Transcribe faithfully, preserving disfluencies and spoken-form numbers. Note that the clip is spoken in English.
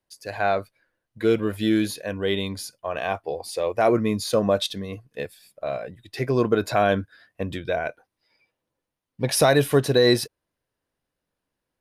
to have good reviews and ratings on Apple. So that would mean so much to me if uh, you could take a little bit of time and do that. I'm excited for today's